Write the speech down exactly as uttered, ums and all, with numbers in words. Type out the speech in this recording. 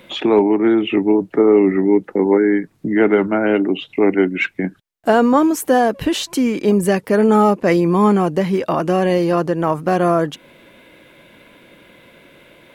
Слава живота, живота вای گرمه استرالیا گشکی. ما مسته پشتی ام ذکرنا پیمان دهی آدار یاد نوبراج